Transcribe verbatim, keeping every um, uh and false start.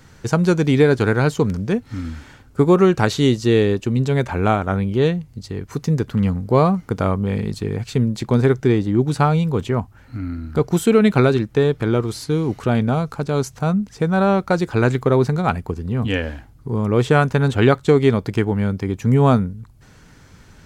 삼자들이 이래라 저래라 할 수 없는데 음. 그거를 다시 이제 좀 인정해 달라라는 게 이제 푸틴 대통령과 그 다음에 이제 핵심 집권 세력들의 이제 요구 사항인 거죠. 음. 그러니까 구소련이 갈라질 때 벨라루스, 우크라이나, 카자흐스탄 세 나라까지 갈라질 거라고 생각 안 했거든요. 예. 어, 러시아한테는 전략적인 어떻게 보면 되게 중요한